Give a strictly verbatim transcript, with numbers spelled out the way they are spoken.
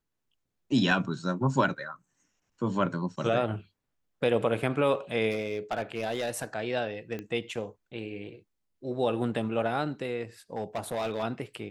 Y ya, pues, o sea, fue fuerte, ¿ah? Fue fuerte, fue fuerte. Claro. Pero, por ejemplo, eh, para que haya esa caída de- del techo, eh, ¿hubo algún temblor antes o pasó algo antes que,